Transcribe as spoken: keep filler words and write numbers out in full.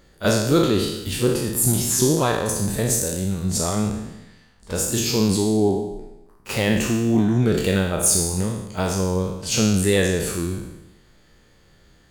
Also wirklich, ich würde jetzt nicht so weit aus dem Fenster lehnen und sagen, das ist schon so Can-Do-Lumit-Generation. Ne? Also das ist schon sehr, sehr früh.